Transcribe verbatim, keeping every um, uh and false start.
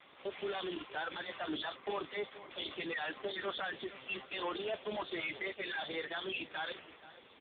Cúpula militar María Camila Porte, el general Pedro Sánchez, en teoría, como se dice en la jerga militar,